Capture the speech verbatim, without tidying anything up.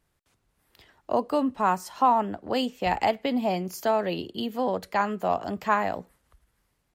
O gwmpas hon weithiau erbyn hyn stori i fod ganddo yn cael.